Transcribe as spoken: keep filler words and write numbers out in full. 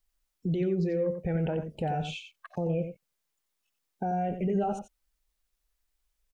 div zero payment type cash on it, and it is asked